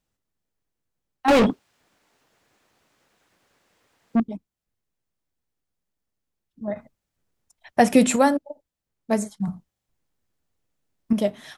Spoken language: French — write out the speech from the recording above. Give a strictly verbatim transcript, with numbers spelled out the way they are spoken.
Ah oui, ok, ouais. Parce que tu vois, nous- vas-y, dis-moi. Ok.